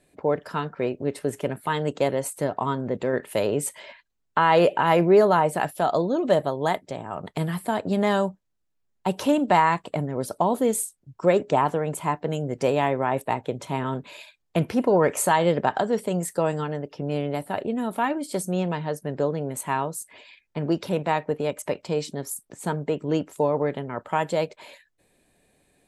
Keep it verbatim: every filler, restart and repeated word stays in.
poured concrete, which was going to finally get us to on the dirt phase, I, I realized I felt a little bit of a letdown. And I thought, you know, I came back and there was all this great gatherings happening the day I arrived back in town. And people were excited about other things going on in the community. I thought, you know, if I was just me and my husband building this house and we came back with the expectation of some big leap forward in our project,